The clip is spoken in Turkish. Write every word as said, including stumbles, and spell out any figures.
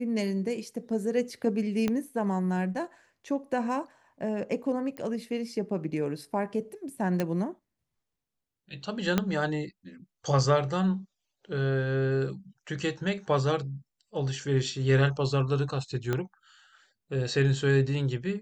günlerinde işte pazara çıkabildiğimiz zamanlarda çok daha e, ekonomik alışveriş yapabiliyoruz. Fark ettin mi sen de bunu? E, tabii canım yani e, pazardan e, tüketmek, pazar alışverişi, yerel pazarları kastediyorum. E, senin söylediğin gibi